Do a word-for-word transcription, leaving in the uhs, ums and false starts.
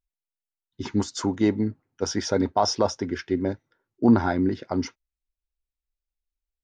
Ich muss zugeben, dass ich seine basslastige Stimme unheimlich ansprechend finde.